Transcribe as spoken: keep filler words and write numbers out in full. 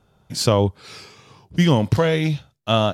So we gonna pray uh,